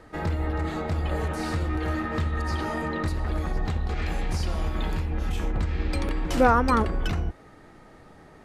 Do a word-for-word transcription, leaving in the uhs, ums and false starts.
Bro, I'm out.